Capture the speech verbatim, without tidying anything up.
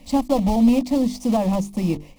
Şafla boğmaya çalıştılar hastayı.